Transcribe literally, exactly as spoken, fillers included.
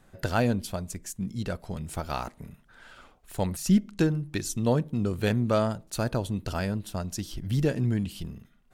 dreiundzwanzigsten Idakon verraten. Vom siebten bis neunten November zweitausenddreiundzwanzig wieder in München.